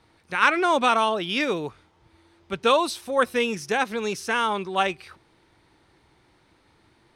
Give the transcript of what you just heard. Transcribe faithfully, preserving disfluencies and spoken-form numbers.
Now, I don't know about all of you, but those four things definitely sound like